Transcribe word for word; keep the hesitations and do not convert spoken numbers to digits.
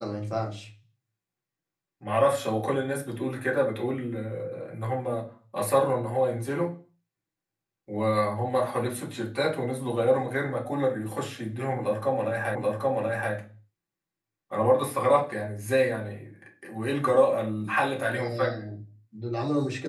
ما ينفعش. ما اعرفش، هو كل الناس بتقول كده، بتقول آه، ان هم اصروا ان هو ينزلوا، وهم راحوا لبسوا تيشيرتات ونزلوا غيروا من غير ما كولر يخش يديهم الارقام ولا اي حاجه، الارقام ولا اي حاجه. انا برضه استغربت يعني ازاي يعني، وايه الجراءه اللي حلت عليهم فجاه. آه، دول عملوا مشكلة